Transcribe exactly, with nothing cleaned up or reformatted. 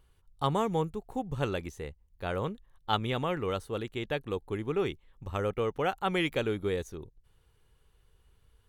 আমাৰ মনটো খুব ভাল লাগিছে কাৰণ আমি আমাৰ ল'ৰা-ছোৱালীকেইটাক লগ কৰিবলৈ ভাৰতৰ পৰা আমেৰিকালৈ গৈ আছোঁ।